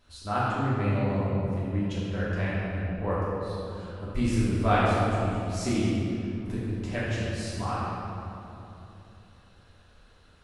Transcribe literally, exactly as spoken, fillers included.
is not to remain alone within reach of D'Artagnan and Porthos, a piece of advice which was received with a contemptuous smile.